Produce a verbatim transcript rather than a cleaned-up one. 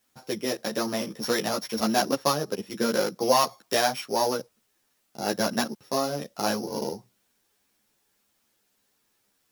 to get a domain because right now it's just on Netlify, but if you go to glock dash wallet dot netlify, I will